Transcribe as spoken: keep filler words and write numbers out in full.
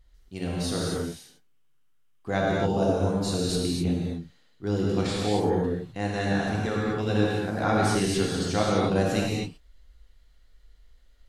you know, sort of grab the bull by the horn, so to speak, and really push forward. And then I think there were people that have, I mean, obviously it's sort of a struggle, but I think